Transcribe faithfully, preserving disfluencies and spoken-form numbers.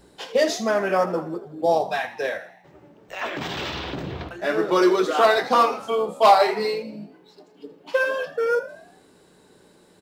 Kiss mounted on the wall back there. Everybody was trying to kung fu fighting.